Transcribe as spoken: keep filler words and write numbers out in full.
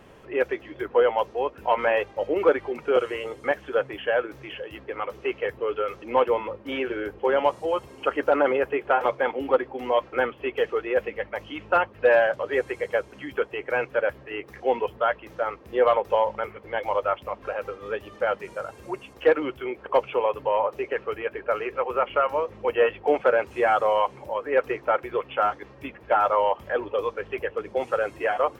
értékgyűjtő folyamatból, amely a Hungarikum törvény megszületése előtt is egyébként már a Székelyföldön egy nagyon élő folyamat volt, csak éppen nem értéktárnak, nem Hungarikumnak, nem székelyföldi értékeknek hívták, de az értékeket gyűjtötték, rendszerezték, gondozták, hiszen nyilván ott a nemzeti megmaradásnak lehet ez az egyik feltétele. Úgy kerültünk kapcsolatba a Székelyföldi Értéktár létrehozásával, hogy egy konferenciára az Értéktár Bizottság titkára elutazott, egy székelyföldi konferenciára,